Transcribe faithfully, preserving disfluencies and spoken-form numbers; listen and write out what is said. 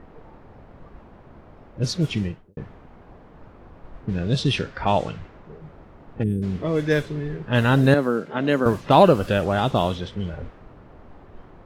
This is what you need to do. You know, this is your calling. And, oh, it definitely is. And I never, I never thought of it that way. I thought it was just, you know,